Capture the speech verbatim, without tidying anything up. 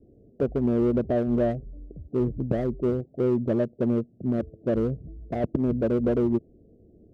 तो तुम्हें ये बताऊंगा कि इस भाई को कोई गलत कमेंट मत करे। आपने बड़े बड़े